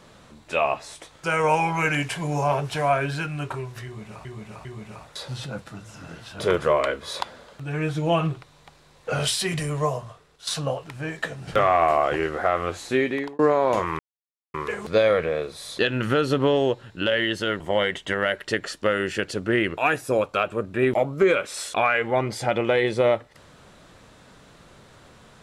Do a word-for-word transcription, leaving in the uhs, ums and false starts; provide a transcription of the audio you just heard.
Dust. There are already two hard drives in the computer. Separate, separate. Two drives. There is one a C D ROM slot vacant. Ah, you have a C D ROM. There it is. Invisible laser void direct exposure to beam. I thought that would be obvious. I once had a laser